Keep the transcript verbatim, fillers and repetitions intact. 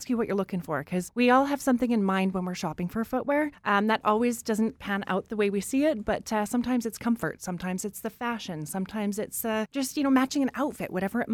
you what you're looking for, because we all have something in mind when we're shopping for footwear. Um, that always doesn't pan out the way we see it, but uh, sometimes it's comfort, sometimes it's the fashion, sometimes it's uh, just, you know, matching an outfit, whatever it